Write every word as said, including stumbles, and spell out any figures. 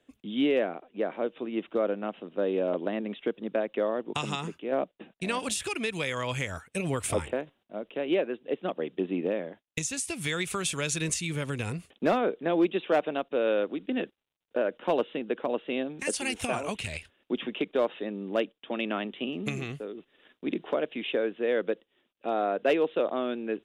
Yeah, yeah. Hopefully you've got enough of a uh, landing strip in your backyard. We'll come uh-huh. pick you up. You know, we'll just go to Midway or O'Hare. It'll work fine. Okay, okay. Yeah, it's not very busy there. Is this the very first residency you've ever done? No, no. We're just wrapping up. Uh, we've been at uh, Coliseum, the Coliseum. That's what I thought. South, okay. Which we kicked off in late twenty nineteen. Mm-hmm. So we did quite a few shows there. But uh, they also own the,